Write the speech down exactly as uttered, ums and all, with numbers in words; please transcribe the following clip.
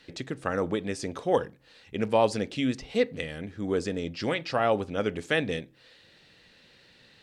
to confront a witness in court. It involves an accused hitman who was in a joint trial with another defendant.